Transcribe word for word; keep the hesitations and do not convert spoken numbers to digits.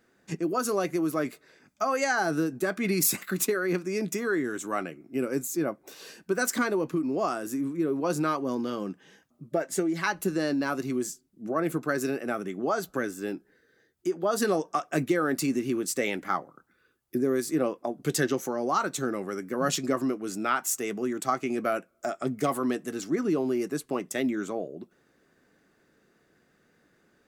It wasn't like it was like, oh yeah, the deputy secretary of the interior is running. You know, it's, you know, but that's kind of what Putin was. He, you know, he was not well known. But so he had to then, now that he was running for president and now that he was president, it wasn't a, a guarantee that he would stay in power. There was, you know, a potential for a lot of turnover. The Russian government was not stable. You're talking about a, a government that is really only at this point ten years old.